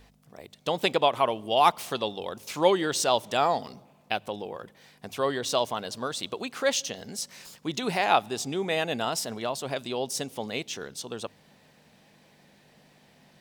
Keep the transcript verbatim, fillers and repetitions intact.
right? Don't think about how to walk for the Lord. Throw yourself down at the Lord and throw yourself on his mercy. But we Christians, we do have this new man in us, and we also have the old sinful nature. And so there's a